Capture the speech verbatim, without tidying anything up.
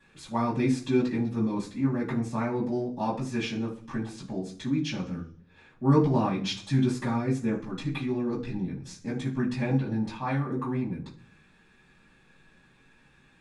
while they stood in the most irreconcilable opposition of principles to each other, were obliged to disguise their particular opinions and to pretend an entire agreement